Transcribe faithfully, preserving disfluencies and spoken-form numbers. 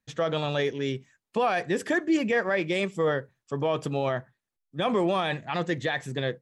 struggling lately, but this could be a get right game for, for Baltimore. Number one, I don't think Jackson's going to